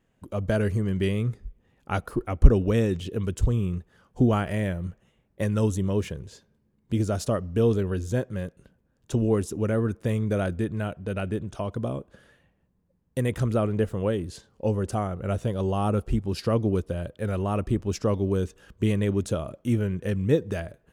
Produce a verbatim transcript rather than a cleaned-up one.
a better human being, I, I put a wedge in between who I am and those emotions, because I start building resentment towards whatever thing that I did not, that I didn't talk about. And it comes out in different ways over time. And I think a lot of people struggle with that. And a lot of people struggle with being able to even admit that